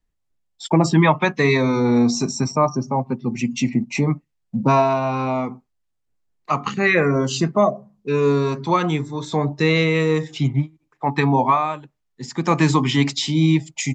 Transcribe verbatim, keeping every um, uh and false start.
Ce qu'on a semé en fait, et euh, c'est c'est ça, c'est ça en fait l'objectif ultime. Bah après, euh, je sais pas, euh, toi niveau santé, physique, santé morale, est-ce que tu as des objectifs? Tu